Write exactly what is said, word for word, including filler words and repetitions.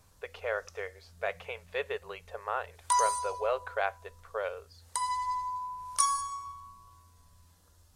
the characters that came vividly to mind from the well-crafted prose.